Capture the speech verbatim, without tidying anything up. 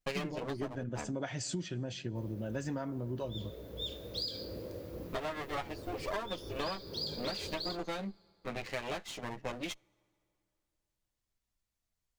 برضه جدا، بس ما بحسوش المشي برضه، ما لازم اعمل مجهود اكبر. انا ما بحسوش اه بس اللي هو المشي ده كله فاهم ما بيخلكش ما بيخليش